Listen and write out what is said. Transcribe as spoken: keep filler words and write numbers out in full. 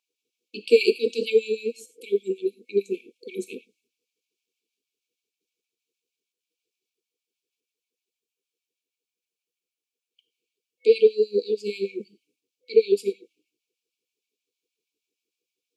¿Y qué, y cuánto llevas trabajando en esa, con esa? Pero, o sea, pero, o sea,